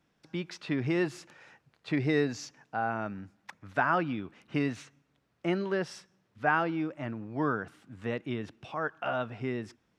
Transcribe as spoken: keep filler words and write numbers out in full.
speaks to his, to his um, value, his endless value and worth that is part of his